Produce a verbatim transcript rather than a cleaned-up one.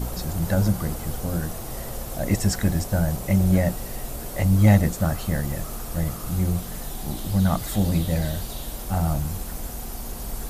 says he doesn't break his word, uh, it's as good as done, and yet, and yet it's not here yet, right? You, we're not fully there. Um,